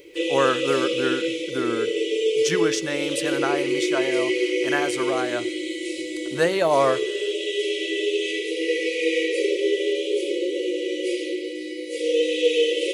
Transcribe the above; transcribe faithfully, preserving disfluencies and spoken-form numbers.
or their, their, their Jewish names, Hananiah, Mishael, and Azariah. They are